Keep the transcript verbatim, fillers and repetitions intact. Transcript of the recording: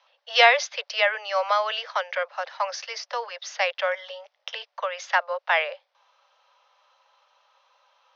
ইয়াৰ স্থিতি আৰু নিয়মাৱলী সন্দৰ্ভত সংশ্লিষ্ট ৱেবছাইটৰ লিংক ক্লিক কৰি চাব পাৰে।